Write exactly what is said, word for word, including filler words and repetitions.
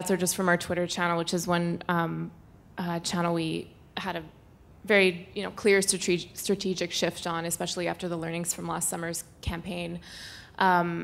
or just from our Twitter channel, which is one um, uh, channel we had a very you know, clear strate strategic shift on, especially after the learnings from last summer's campaign. Um,